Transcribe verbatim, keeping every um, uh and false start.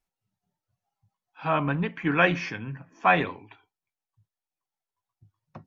Her manipulation failed.